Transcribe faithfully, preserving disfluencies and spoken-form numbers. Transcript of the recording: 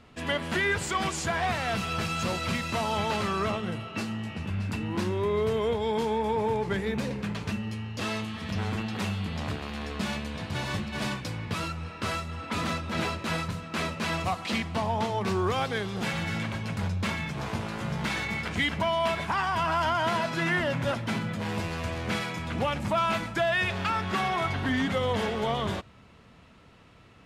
Me feel so sad, so keep on running. Oh, baby. I keep on running. Keep on hiding. One fine day I'm gonna be the one.